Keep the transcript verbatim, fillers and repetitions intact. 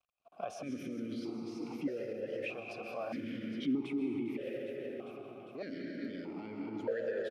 I see the photos, a few of them that you've shown so far. She looks really beefy. Yeah, yeah, I was worried that